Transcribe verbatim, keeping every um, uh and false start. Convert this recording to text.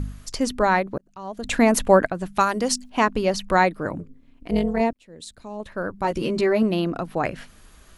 his bride with all the transport of the fondest, happiest bridegroom, and in raptures called her by the endearing name of wife.